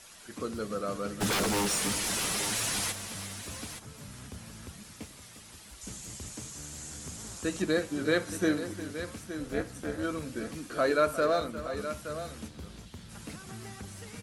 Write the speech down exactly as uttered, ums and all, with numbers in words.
Piko'yla beraber neredesin? Peki rap, rap, sev, rap, sev, rap seviyorum de. Kayra sever mi? Kayra sever mi?